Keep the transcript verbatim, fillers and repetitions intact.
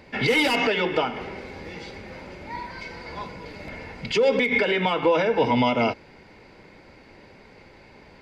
यही आपका योगदान है। जो भी कलिमा गो है वो हमारा है।